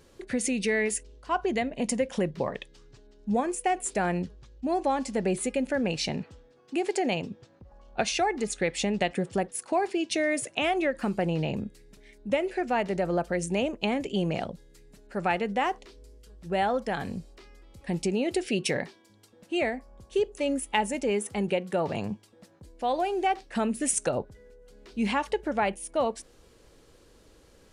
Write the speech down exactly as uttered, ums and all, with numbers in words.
procedures, copy them into the clipboard. Once that's done, move on to the basic information. Give it a name, a short description that reflects core features and your company name. Then provide the developer's name and email. Provided that, well done. Continue to feature. Here, keep things as it is and get going. Following that comes the scope. You have to provide scopes